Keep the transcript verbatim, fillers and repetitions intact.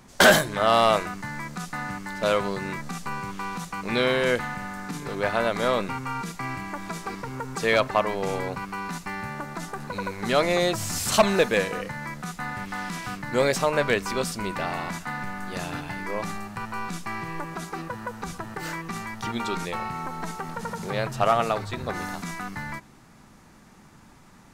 아, 자 여러분, 오늘 왜 하냐면 제가 바로 음, 명예 삼 레벨 명예 삼 레벨 찍었습니다. 이야, 이거 기분 좋네요. 그냥 자랑하려고 찍은 겁니다.